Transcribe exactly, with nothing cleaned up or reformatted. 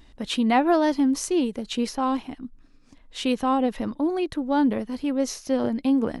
but she never let him see that she saw him. She thought of him only to wonder that he was still in England,